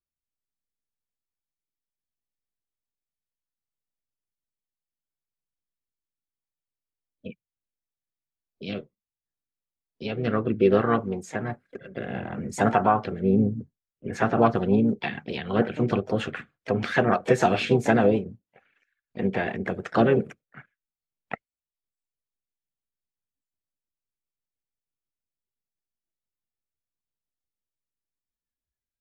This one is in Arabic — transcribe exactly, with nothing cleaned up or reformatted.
ي يا يا ابني الراجل بيدرّب من سنة آآ من سنة أربعة وتمانين من سنة أربعة وتمانين آآ يعني لغاية ألفين وتلتاشر أنت متخيل تسعة وعشرين سنة باين، أنت أنت بتقارن.